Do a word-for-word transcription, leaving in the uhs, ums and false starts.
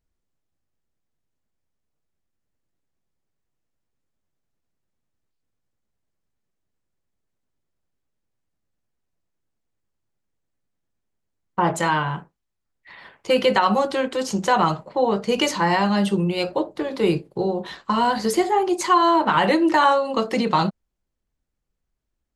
맞아. 되게 나무들도 진짜 많고 되게 다양한 종류의 꽃들도 있고, 아, 그래서 세상이 참 아름다운 것들이 많고